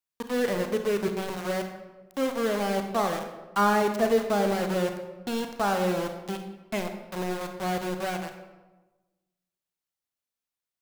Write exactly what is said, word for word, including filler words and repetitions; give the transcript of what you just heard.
Silver and a good way to name the red. Silver and I follow. I tethered by my rope, he following with me, and the man was riding rabbit.